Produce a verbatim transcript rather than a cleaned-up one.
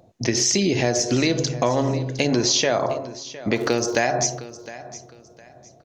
The sea has lived on in the shell because that